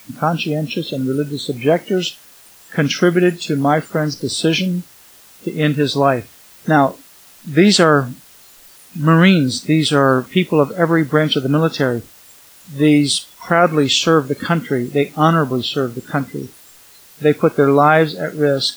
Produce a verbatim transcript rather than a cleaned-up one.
conscientious and religious objectors contributed to my friend's decision to end his life. Now, these are Marines. These are people of every branch of the military. These proudly serve the country. They honorably serve the country. They put their lives at risk